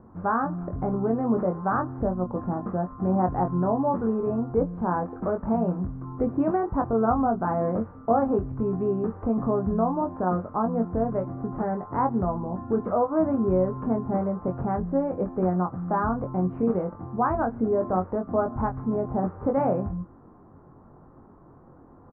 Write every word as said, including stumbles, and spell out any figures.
Advanced and women with advanced cervical cancer may have abnormal bleeding, discharge, or pain. The human papillomavirus, or H P V, can cause normal cells on your cervix to turn abnormal, which over the years can turn into cancer if they are not found and treated. Why not see your doctor for a pap smear test today?